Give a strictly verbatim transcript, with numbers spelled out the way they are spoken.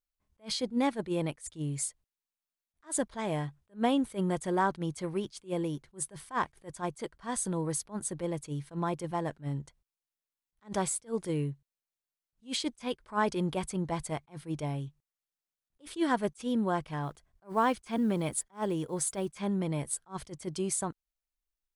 There should never be an excuse. As a player, the main thing that allowed me to reach the elite was the fact that I took personal responsibility for my development. And I still do. You should take pride in getting better every day. If you have a team workout, arrive ten minutes early or stay ten minutes after to do something.